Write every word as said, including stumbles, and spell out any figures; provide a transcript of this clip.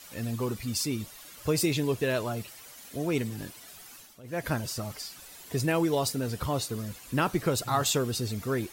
and then go to P C. PlayStation looked at it like, well, wait a minute. Like, that kind of sucks. Because now we lost them as a customer. Not because our service isn't great.